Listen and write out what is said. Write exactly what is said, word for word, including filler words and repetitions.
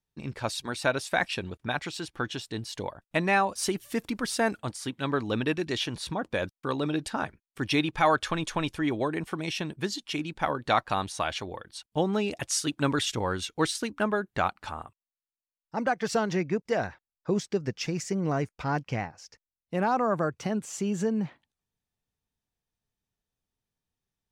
in customer satisfaction with mattresses purchased in-store. And now, save fifty percent on Sleep Number limited edition smart beds for a limited time. For J D Power twenty twenty-three award information, visit j d power dot com slash awards. Only at Sleep Number stores or sleep number dot com. I'm Doctor Sanjay Gupta, host of the Chasing Life podcast. In honor of our tenth season,